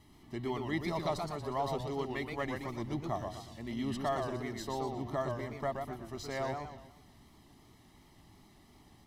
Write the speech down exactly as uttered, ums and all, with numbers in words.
They're doing retail customers, they're also doing make ready for the new cars, and the used cars that are being sold, new cars being prepped for, for sale.